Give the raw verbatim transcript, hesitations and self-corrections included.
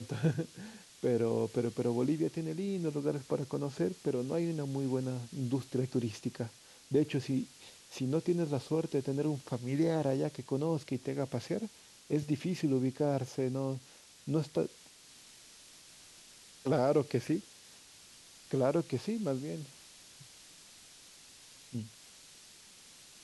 Pero, pero, pero Bolivia tiene lindos lugares para conocer, pero no hay una muy buena industria turística. De hecho, si, si no tienes la suerte de tener un familiar allá que conozca y te haga pasear, es difícil ubicarse, no, no está, claro que sí, claro que sí, más bien.